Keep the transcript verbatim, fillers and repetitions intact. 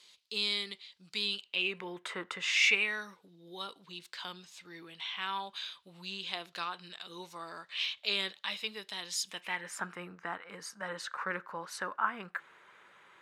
in being able to, to share what we've come through and how we have gotten over. And I think that that is, that that is something that is, that is critical. So I encourage